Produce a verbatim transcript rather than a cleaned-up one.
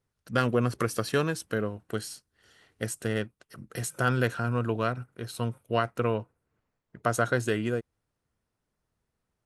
dan buenas prestaciones, pero pues este es tan lejano el lugar, eh, son cuatro pasajes de ida.